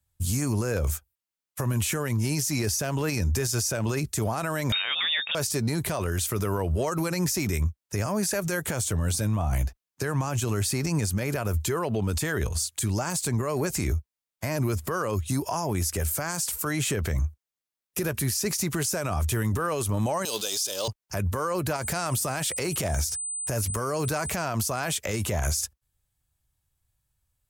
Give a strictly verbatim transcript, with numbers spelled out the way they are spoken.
you live. From ensuring easy assembly and disassembly to honoring requested new colors for their award-winning seating, they always have their customers in mind. Their modular seating is made out of durable materials to last and grow with you. And with Burrow, you always get fast, free shipping. Get up to sixty percent off during Burrow's Memorial Day sale at burrow.com slash ACAST. That's burrow.com slash ACAST.